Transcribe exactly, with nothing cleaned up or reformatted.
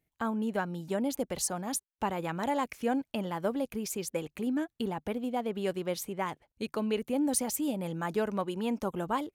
ha unido a millones de personas para llamar a la acción en la doble crisis del clima y la pérdida de biodiversidad, y convirtiéndose así en el mayor movimiento global